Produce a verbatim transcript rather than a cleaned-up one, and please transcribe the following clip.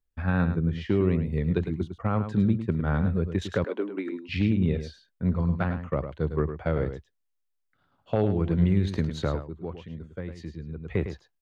hand and assuring him that he was proud to meet a man who had discovered a real genius and gone bankrupt over a poet. Hallward amused himself with watching the faces in the pit